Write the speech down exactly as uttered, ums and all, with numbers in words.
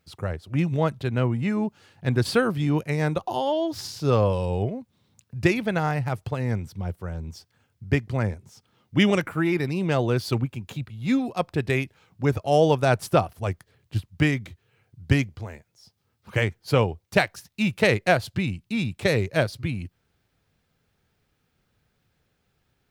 Christ. We want to know you and to serve you. And also, Dave and I have plans, my friends, big plans. We want to create an email list so we can keep you up to date with all of that stuff, like just big, big plans. Okay, so text E K S B, E K S B